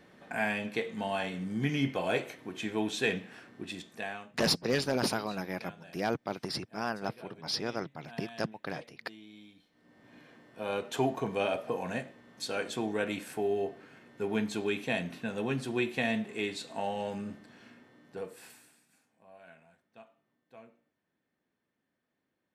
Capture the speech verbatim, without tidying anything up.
and get my mini bike, which you've all seen, which is down. Després de la Segona Guerra Mundial participà en la formació del Partit Democràtic. Uh, torque converter put on it, so it's all ready for the Windsor weekend. Now the Windsor weekend is on the I don't know. Don't. don't